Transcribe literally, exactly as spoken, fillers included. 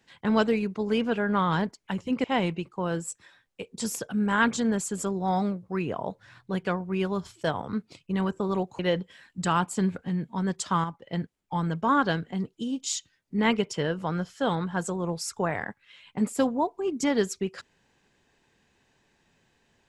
And whether you believe it or not, I think, okay, because it, just imagine this as a long reel, like a reel of film, you know, with the little dots in, in, on the top and on the bottom, and each negative on the film has a little square. And so what we did is we